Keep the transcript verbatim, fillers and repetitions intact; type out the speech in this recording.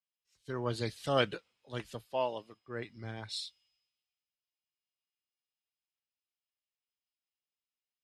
There was a thud like the fall of a great mass.